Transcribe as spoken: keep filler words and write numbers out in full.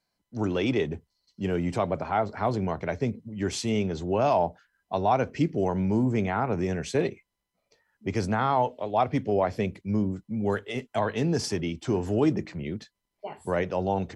related, you know, you talk about the housing market. I think you're seeing as well, a lot of people are moving out of the inner city because now a lot of people, I think, move were in, are in the city to avoid the commute, yes. right? A long